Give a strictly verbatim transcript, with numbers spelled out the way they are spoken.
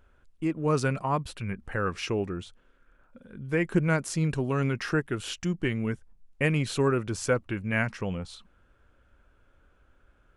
It was an obstinate pair of shoulders. They could not seem to learn the trick of stooping with any sort of deceptive naturalness.